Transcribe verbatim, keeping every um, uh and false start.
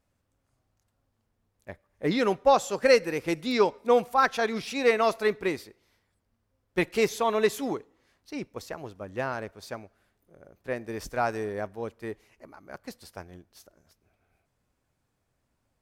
Ecco. E io non posso credere che Dio non faccia riuscire le nostre imprese, perché sono le sue. Sì, possiamo sbagliare, possiamo eh, prendere strade a volte, eh, ma, ma questo sta nel... Sta,